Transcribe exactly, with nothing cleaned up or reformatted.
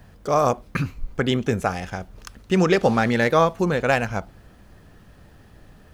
ก็ พอดีตื่นสายครับพี่มุดเรียกผมมามีอะไรก็พูดมาเลยก็ได้นะครับ